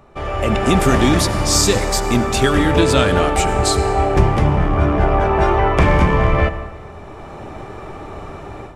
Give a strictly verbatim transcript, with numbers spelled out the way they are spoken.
And introduce six interior design options.